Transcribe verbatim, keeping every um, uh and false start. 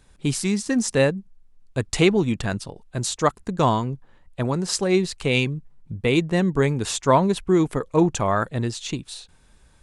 He seized instead a table utensil and struck the gong, and when the slaves came, bade them bring the strongest brew for O Tar and his chiefs.